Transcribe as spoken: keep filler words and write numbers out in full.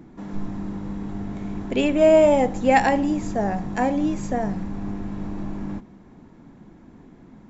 привет, я алиса алиса